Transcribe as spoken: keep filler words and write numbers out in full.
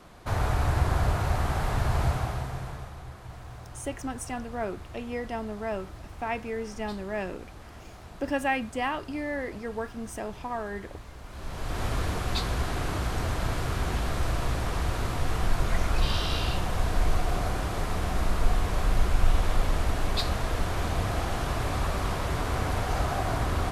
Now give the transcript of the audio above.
Six months down the road, a year down the road, five years down the road. Because I doubt you're you're working so hard.